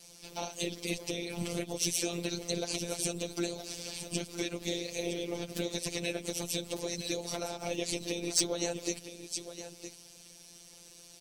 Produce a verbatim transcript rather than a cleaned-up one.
Este, una reposición de, de la generación de empleo. Yo espero que eh, los empleos que se generan, que son ciento veinte, ojalá haya gente de Chiguayante.